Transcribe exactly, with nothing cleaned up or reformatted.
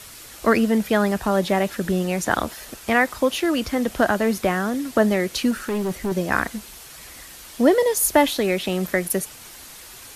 or even feeling apologetic for being yourself. In our culture, we tend to put others down when they're too free with who they are. Women especially are shamed for existing